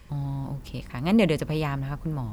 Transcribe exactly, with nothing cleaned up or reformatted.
อ๋อโอเคค่ะงั้นเดี๋ยวเดี๋ยวจะพยายามนะคะคุณหมอ